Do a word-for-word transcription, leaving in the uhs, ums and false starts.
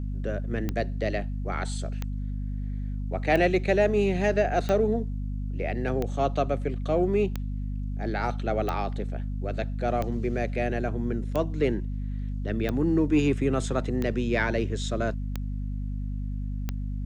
من بدل وعسر. وكان لكلامه هذا أثره لأنه خاطب في القوم العقل والعاطفة، وذكرهم بما كان لهم من فضل لم يمنوا به في نصرة النبي عليه الصلاة